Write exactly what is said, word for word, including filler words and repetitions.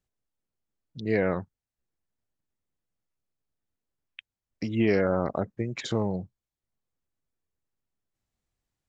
Yeah, yeah, I think so.